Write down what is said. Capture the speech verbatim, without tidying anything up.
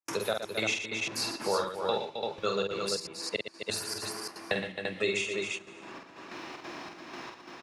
the foundations for all abilities and innovation.